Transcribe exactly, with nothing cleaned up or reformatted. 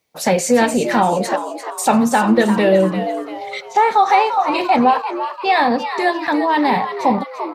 ใส่เสื้อสีเทาซ้ำๆเดิมๆใช่เขาให้ความคิดเห็นว่าเนี่ยเรื่องทั้งวันน่ะผม